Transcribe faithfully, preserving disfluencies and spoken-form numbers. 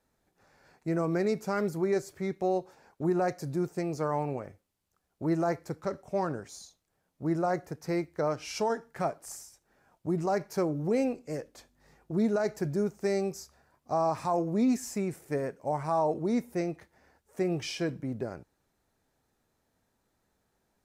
You know, many times we as people, we like to do things our own way. We like to cut corners. We like to take uh, shortcuts. We'd like to wing it. We like to do things uh, how we see fit or how we think things should be done.